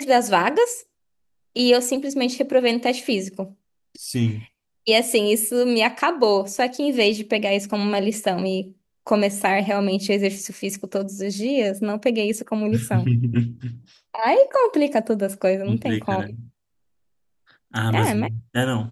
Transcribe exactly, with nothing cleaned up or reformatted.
das vagas e eu simplesmente reprovei no teste físico. Sim. E assim, isso me acabou. Só que em vez de pegar isso como uma lição e começar realmente o exercício físico todos os dias, não peguei isso como lição. Aí complica todas as coisas, não tem Complica, como. né? Ah, mas. É, mas É, não.